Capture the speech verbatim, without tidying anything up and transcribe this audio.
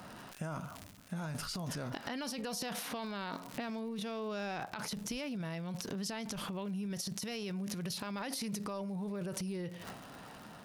Ja, ja, interessant, ja. En als ik dan zeg van, uh, ja, maar hoezo uh, accepteer je mij? Want we zijn toch gewoon hier met z'n tweeën. Moeten we er samen uit zien te komen hoe we dat hier